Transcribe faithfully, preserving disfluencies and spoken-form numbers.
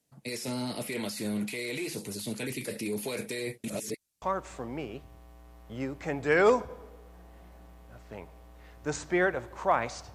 esa afirmación que él hizo, pues es un calificativo fuerte. Apart from me, you can do nothing. The Spirit of Christ